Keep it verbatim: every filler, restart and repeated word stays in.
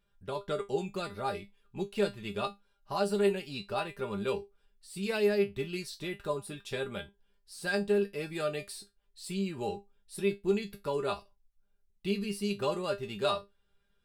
doctor Omkar Roy ముఖ్య అతిథిగా హాజరైన ఈ కార్యక్రమంలో CII Delhi state council chairman, శాంటెల్ avionics CEO Shri Puneeth Kaura, TBC గౌరవ అతిథిగా